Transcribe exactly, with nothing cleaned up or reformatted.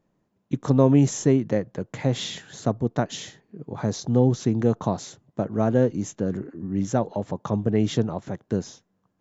economists say that the cash sabotage has no single cause but rather is the result of a combination of factors